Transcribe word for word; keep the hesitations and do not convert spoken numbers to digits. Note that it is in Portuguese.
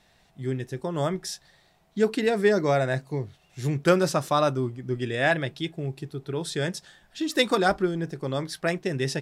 Unit Economics. E eu queria ver agora, né, com, juntando essa fala do, do Guilherme aqui com o que tu trouxe antes, a gente tem que olhar para o Unit Economics para entender se